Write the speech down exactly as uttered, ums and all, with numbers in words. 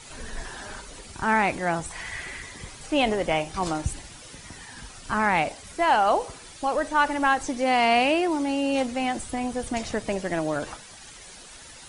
All right, girls. It's the end of the day, almost. All right, so what we're talking about today, let me advance things. Let's make sure things are going to work.